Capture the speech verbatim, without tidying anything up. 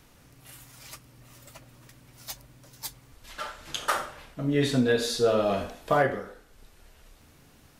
I'm using this uh, fiber